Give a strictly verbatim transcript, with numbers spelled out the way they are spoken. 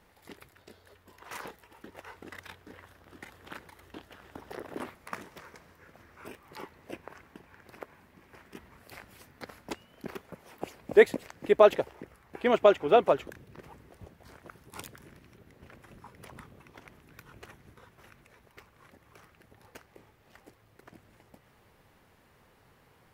Deks, kje je palčka? Kje imaš palčko? Vzami palčko.